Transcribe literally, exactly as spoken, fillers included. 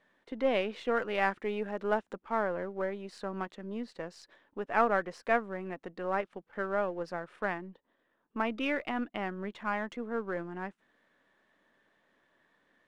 To-day, shortly after you had left the parlour where you so much amused us, without our discovering that the delightful Perrault was our friend, my dear M M retired to her room, and I